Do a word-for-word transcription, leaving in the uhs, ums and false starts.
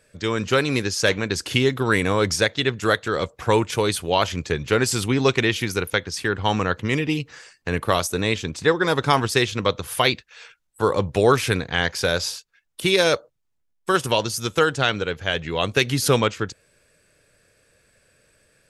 Doing joining me this segment is Kia Guarino, Executive Director of Pro-Choice Washington. Join us as we look at issues that affect us here at home in our community and across the nation. Today, we're going to have a conversation about the fight for abortion access. Kia, first of all, this is the third time that I've had you on. Thank you so much for. T-